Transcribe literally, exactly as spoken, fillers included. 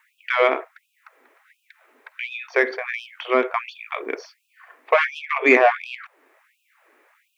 the insects and the internet comes into this. For example, we have